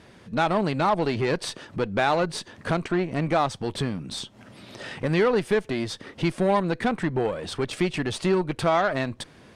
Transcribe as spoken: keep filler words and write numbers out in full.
Not only novelty hits, but ballads, country, and gospel tunes. In the early fifties, he formed the Country Boys, which featured a steel guitar and